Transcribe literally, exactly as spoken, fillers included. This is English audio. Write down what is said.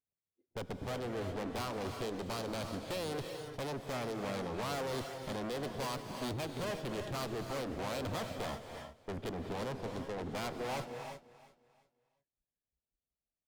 That the Predators went downward, saved the bottom Matthew Kane, and then starting Ryan O'Reilly, and in eight o'clock, the head coach of the Calgary Flames, Ryan Hutzell, is getting to it, looking forward to that wall.